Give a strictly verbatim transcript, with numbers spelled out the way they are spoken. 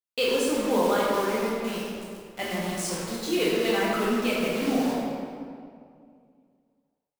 It was the wool I ordered with me, and then I sold it to you, and I couldn't get any more.